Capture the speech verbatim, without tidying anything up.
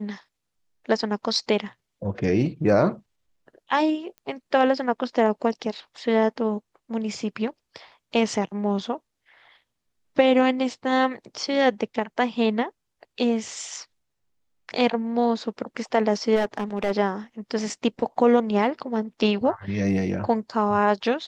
la zona costera. Ok, ya. Hay en toda la zona costera, cualquier ciudad o municipio es hermoso, pero en esta ciudad de Cartagena es hermoso porque está la ciudad amurallada, entonces tipo colonial, como antiguo, Ah, ya, ya, ya. con caballos